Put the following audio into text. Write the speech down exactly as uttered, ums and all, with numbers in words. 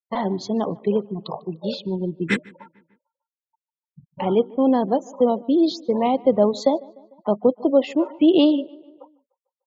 لا مش انا قلت لك ما تخرجيش من البيت؟ قالت له انا بس ما فيش سمعت دوشه فكنت بشوف في ايه.